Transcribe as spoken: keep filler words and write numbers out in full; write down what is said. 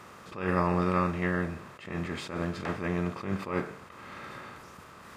play around with it on here and change your settings and everything in CleanFlight.